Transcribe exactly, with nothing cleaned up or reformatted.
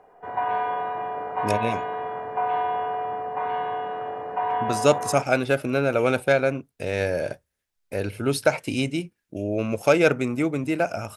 يعني بالضبط صح، أنا شايف إن أنا لو أنا فعلًا آآ الفلوس تحت إيدي ومُخيّر بين دي وبين دي، لأ، هاخ